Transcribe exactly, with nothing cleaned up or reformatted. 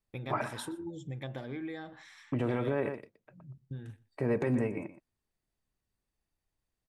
Me encanta Bueno, Jesús, me encanta la Biblia. yo creo Eh, que, mm, que depende.